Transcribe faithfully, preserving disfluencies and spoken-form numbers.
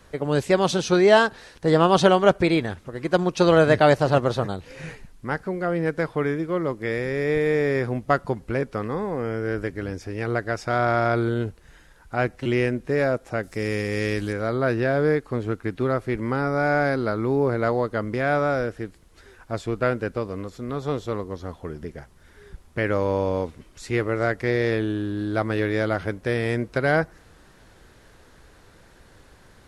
Que como decíamos en su día, te llamamos el hombre aspirina, porque quitan muchos dolores de cabezas al personal. Más que un gabinete jurídico, lo que es un pack completo, ¿no? Desde que le enseñas la casa al, al cliente hasta que le das las llaves con su escritura firmada, la luz, el agua cambiada, es decir, absolutamente todo. No, no son solo cosas jurídicas. Pero sí es verdad que el, la mayoría de la gente entra